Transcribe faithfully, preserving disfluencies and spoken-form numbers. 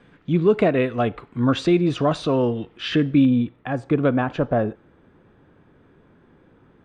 you look at it like Mercedes Russell should be as good of a matchup as